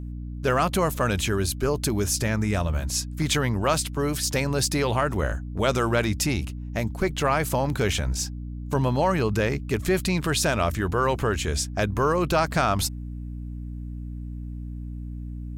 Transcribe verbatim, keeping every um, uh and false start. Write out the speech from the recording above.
Their outdoor furniture is built to withstand the elements, featuring rust-proof stainless steel hardware, weather-ready teak, and quick-dry foam cushions. For Memorial Day, get fifteen percent off your Burrow purchase at burrow dot com.